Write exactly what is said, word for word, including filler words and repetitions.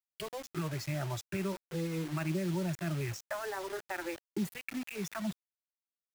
Todos lo deseamos, pero eh, Maribel, buenas tardes. Hola, buenas tardes. ¿Usted cree que estamos